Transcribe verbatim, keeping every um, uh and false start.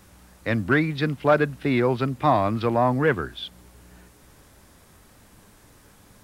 and breeds in flooded fields and ponds along rivers.